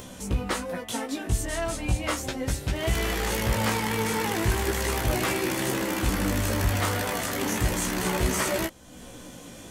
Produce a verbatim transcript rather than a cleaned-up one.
Can you tell me, is this fair?